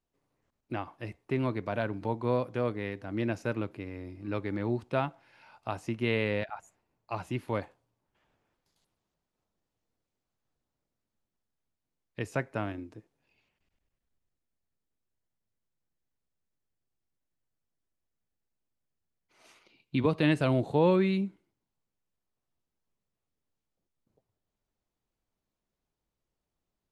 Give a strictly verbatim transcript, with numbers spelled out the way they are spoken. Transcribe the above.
No, es- tengo que parar un poco, tengo que también hacer lo que, lo que me gusta, así que as- así fue, exactamente. ¿Y vos tenés algún hobby?